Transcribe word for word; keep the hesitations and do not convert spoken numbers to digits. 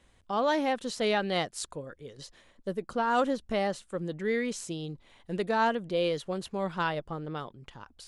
All I have to say on that score is that the cloud has passed from the dreary scene, and the God of day is once more high upon the mountain tops.